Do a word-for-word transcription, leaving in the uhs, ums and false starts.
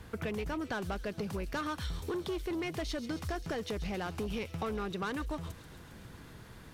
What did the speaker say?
करने का मुतालबा करते हुए कहा, उनकी फिल्में तशद्दुद का कल्चर फैलाती हैं और नौजवानों को